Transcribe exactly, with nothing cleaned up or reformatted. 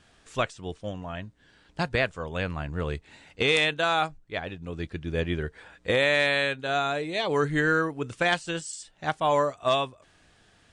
flexible phone line. Not bad for a landline, really. And, uh, yeah, I didn't know they could do that either. And, uh, yeah, we're here with the fastest half hour of